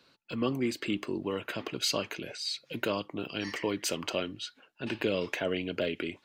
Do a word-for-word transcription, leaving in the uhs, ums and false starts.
Among these people were a couple of cyclists, a gardener I employed sometimes, and a girl carrying a baby.